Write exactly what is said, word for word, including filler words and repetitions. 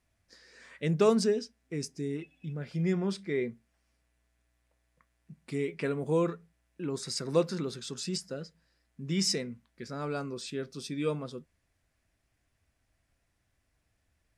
Entonces, este, imaginemos que, que, que a lo mejor los sacerdotes, los exorcistas, dicen que están hablando ciertos idiomas o